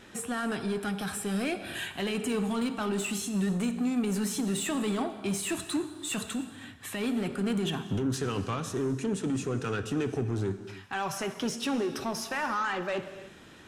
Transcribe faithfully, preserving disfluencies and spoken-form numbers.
Eslam y est incarcérée. Elle a été ébranlée par le suicide de détenus, mais aussi de surveillants. Et surtout, surtout, Faïd la connaît déjà. Donc c'est l'impasse et aucune solution alternative n'est proposée. Alors cette question des transferts, hein, elle va être